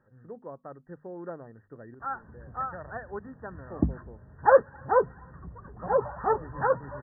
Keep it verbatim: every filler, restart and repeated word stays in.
すごく当たる手相占いの人がいるって言うんで、あ、あ、え、おじいちゃんのよ。そうそうそう。